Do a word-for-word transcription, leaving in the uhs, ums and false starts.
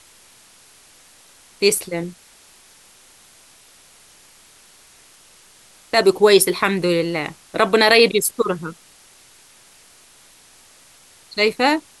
تسلم. طب كويس، الحمد لله، ربنا رايد يسترها. شايفة.